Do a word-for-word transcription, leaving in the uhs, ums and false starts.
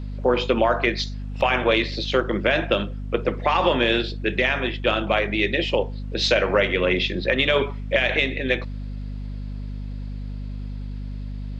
Of course, the markets find ways to circumvent them, but the problem is the damage done by the initial set of regulations. And you know, uh, in, in the